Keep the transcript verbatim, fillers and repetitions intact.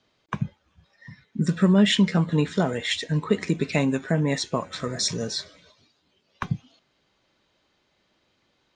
The promotion company flourished and quickly became the premier spot for wrestlers.